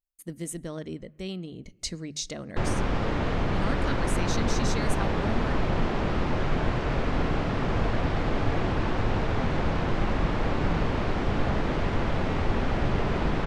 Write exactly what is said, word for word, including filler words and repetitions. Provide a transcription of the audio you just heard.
the visibility that they need to reach donors. In our conversation, she shares how Walmart